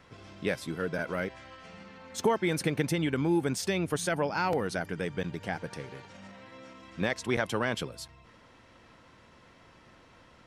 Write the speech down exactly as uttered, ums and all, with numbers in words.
Yes, you heard that right. Scorpions can continue to move and sting for several hours after they've been decapitated. Next, we have tarantulas.